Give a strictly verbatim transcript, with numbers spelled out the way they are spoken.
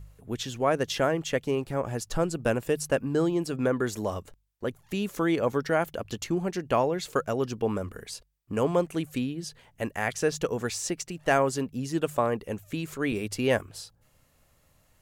which is why the Chime checking account has tons of benefits that millions of members love, like fee-free overdraft up to two hundred dollars for eligible members, no monthly fees, and access to over sixty thousand easy-to-find and fee-free A T Ms.